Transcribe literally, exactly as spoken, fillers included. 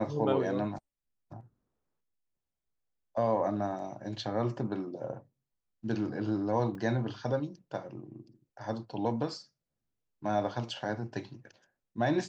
ادخله روماوي، يعني اه. انا. اه انا انشغلت بال... بال... اللي هو الجانب الخدمي بتاع ال- اتحاد الطلاب بس. ما دخلتش في حياة التكنيكال، مع اني